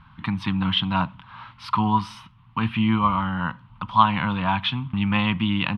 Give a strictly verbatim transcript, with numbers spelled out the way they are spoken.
preconceived notion that schools, if you are applying early action, you may be